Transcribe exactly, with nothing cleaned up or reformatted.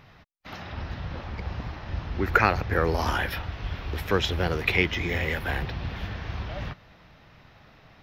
We've caught up here live, the first event of the K G A event.